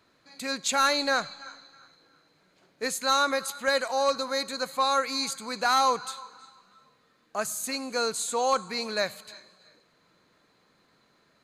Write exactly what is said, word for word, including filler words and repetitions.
till China. Islam had spread all the way to the Far East without a single sword being left.